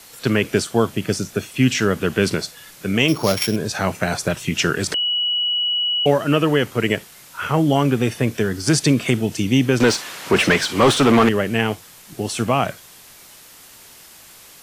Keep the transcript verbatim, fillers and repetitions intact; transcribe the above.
to make this work because it's the future of their business. The main question is how fast that future is. Or another way of putting it, how long do they think their existing cable T V business, which makes most of the money right now, will survive?